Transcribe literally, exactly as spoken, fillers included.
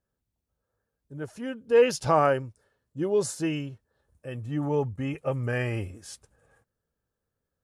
In a few days' time, you will see and you will be amazed.